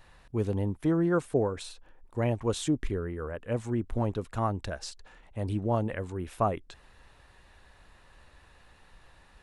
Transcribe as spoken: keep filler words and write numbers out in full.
With an inferior force, Grant was superior at every point of contest, and he won every fight.